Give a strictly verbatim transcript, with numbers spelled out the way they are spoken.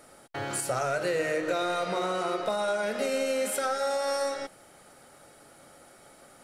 सारे गा मा पा नी सा